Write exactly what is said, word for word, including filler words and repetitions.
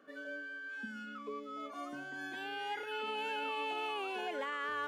Diri